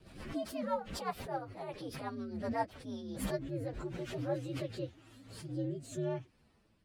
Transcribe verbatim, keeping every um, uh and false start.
Wiecie, ciasto, jakieś tam dodatki, zgodnie z zakupy, to bardziej takie higieniczne.